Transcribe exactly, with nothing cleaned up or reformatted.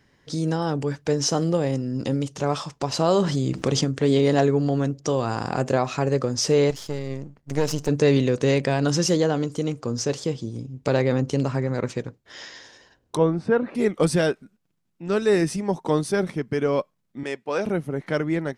Aquí nada, pues pensando en, en mis trabajos pasados y, por ejemplo, llegué en algún momento a, a trabajar de conserje, de asistente de biblioteca. No sé si allá también tienen conserjes y para que me entiendas a qué me refiero. Conserje, o sea, no le decimos conserje, pero ¿me podés refrescar bien a